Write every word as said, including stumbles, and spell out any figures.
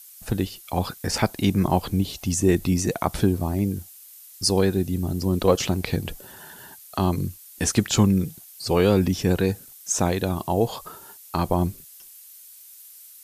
völlig auch, es hat eben auch nicht diese, diese Apfelweinsäure, die man so in Deutschland kennt. Ähm, es gibt schon säuerlichere Cider auch, aber